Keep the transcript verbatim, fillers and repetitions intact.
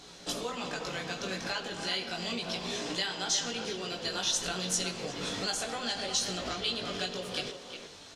Форма, которая готовит кадры для экономики, для нашего региона, для нашей страны целиком. У нас огромное количество направлений подготовки.